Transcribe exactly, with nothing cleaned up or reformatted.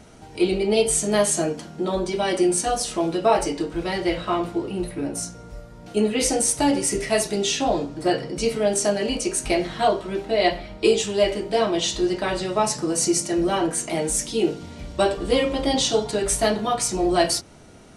Eliminate senescent, non-dividing cells from the body to prevent their harmful influence. In recent studies, it has been shown that different senolytics can help repair age-related damage to the cardiovascular system, lungs and skin, but their potential to extend maximum lifespan